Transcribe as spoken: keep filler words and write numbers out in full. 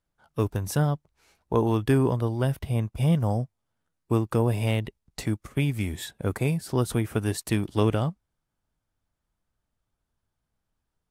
opens up, what we'll do on the left-hand panel, we'll go ahead to previews. Okay, so let's wait for this to load up.